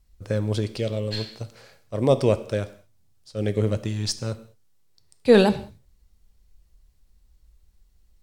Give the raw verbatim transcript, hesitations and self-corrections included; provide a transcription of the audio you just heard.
teen musiikkialalla, mutta varmaan tuottaja. Se on niin kuin hyvä tiivistää. Kyllä.